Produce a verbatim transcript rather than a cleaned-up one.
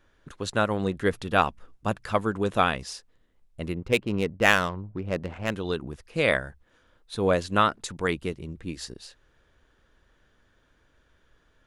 It was not only drifted up, but covered with ice, and in taking it down we had to handle it with care, so as not to break it in pieces.